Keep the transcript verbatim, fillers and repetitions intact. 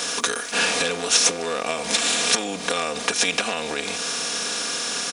and it was for um, food um, to feed the hungry.